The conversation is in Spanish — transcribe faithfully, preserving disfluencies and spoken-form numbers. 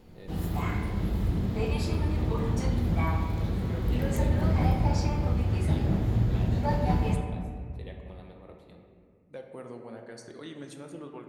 내리실문은 오른쪽입니다. 이 호선으로 갈아타실 고객께서는 이번 역에서 sería como la mejor opción. De acuerdo, Guanacaste. Oye, mencionaste los volcanes.